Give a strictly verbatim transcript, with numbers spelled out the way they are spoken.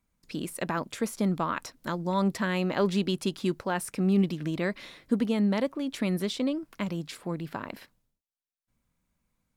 piece about Tristan Bott, a longtime L G B T Q plus community leader who began medically transitioning at age forty-five.